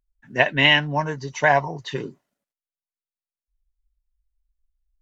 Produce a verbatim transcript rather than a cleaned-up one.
That man wanted to travel too.